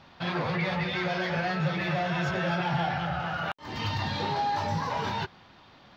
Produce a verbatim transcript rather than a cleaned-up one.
हो गया दिल्ली वाला ट्रेन जल्दी जाओ जिसको जाना है।